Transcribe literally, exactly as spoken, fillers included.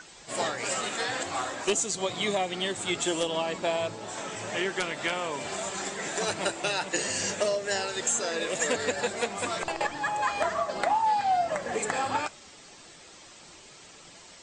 Sorry. This is what you have in your future, little iPad. You're gonna go. Oh man, I'm excited for you.